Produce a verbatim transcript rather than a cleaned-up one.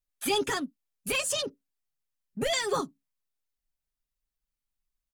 全艦前進、ブーンを